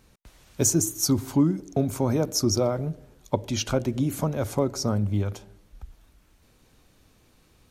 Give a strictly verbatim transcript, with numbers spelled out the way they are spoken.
Es ist zu früh, um vorherzusagen, ob die Strategie von Erfolg sein wird.